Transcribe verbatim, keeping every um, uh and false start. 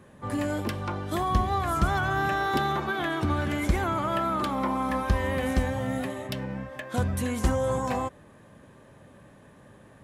हथ जो